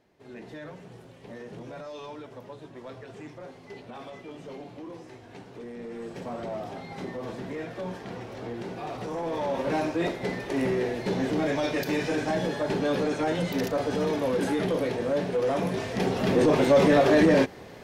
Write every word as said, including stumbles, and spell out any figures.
El lechero, eh, un ganado doble propósito igual que el Cipra, nada más que un cebú puro. Eh, para su conocimiento, el toro grande eh, es un animal que tiene tres años, está cumpliendo tres años y está pesando novecientos veintinueve kilogramos. Eso empezó aquí en la feria.